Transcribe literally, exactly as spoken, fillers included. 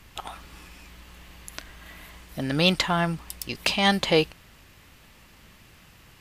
In the meantime, you can take